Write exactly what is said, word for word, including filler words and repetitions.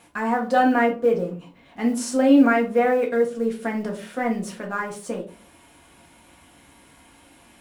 I have done thy bidding, and slain my very earthly friend of friends for thy sake.